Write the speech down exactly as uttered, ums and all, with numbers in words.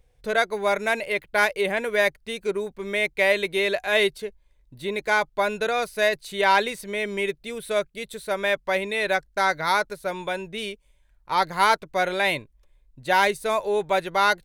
पाथरक वर्णन एकटा एहन व्यक्तिक रूपमे कयल गेल अछि जिनका पन्द्रह सय छिआलिसमे मृत्युसँ किछु समय पहिने रक्ताघात सम्बन्धी आघात पड़लनि, जाहिसँ ओ बजबाक